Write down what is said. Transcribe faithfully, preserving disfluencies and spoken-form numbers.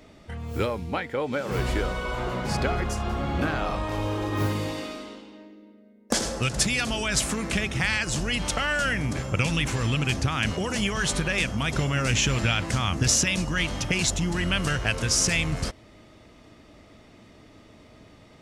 The Mike O'Mara Show starts now. The T M O S fruitcake has returned, but only for a limited time. Order yours today at mike o'mara show dot com. The same great taste you remember at the same price.